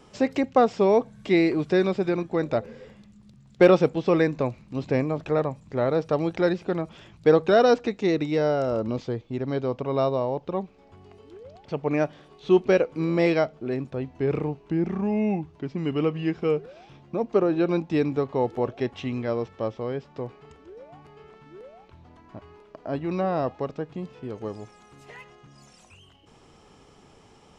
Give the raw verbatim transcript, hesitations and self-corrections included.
No sé qué pasó que ustedes no se dieron cuenta, pero se puso lento. Ustedes no, claro, Clara, está muy clarísimo, ¿no? Pero Clara es que quería, no sé, irme de otro lado a otro. Se ponía súper mega lento. Ay, perro, perro, casi me ve la vieja. No, pero yo no entiendo como por qué chingados pasó esto. ¿Hay una puerta aquí? Sí, a huevo.